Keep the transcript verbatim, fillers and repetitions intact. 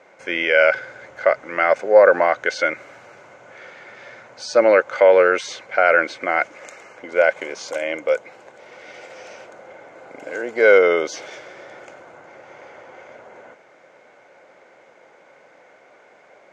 The uh, cottonmouth water moccasin. Similar colors, patterns not exactly the same, but there he goes.